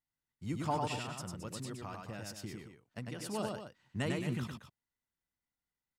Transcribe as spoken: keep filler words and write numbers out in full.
You, you call, call the shots on what's in your podcast queue. And guess what? Now you can...